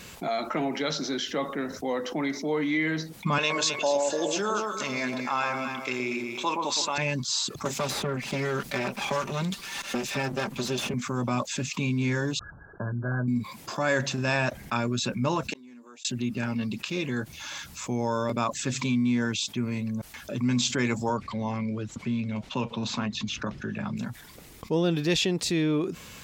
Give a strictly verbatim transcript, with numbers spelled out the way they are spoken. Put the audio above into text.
uh, criminal justice instructor for twenty-four years. My name is Paul Folger, and I'm a political science professor here at Heartland. I've had that position for about fifteen years. And then prior to that, I was at Millikan University down in Decatur for about fifteen years doing administrative work along with being a political science instructor down there. Well, in addition to